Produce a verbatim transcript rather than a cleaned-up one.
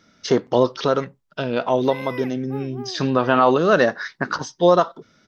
şey balıkların e, avlanma döneminin dışında falan avlıyorlar ya. Yani kasıtlı olarak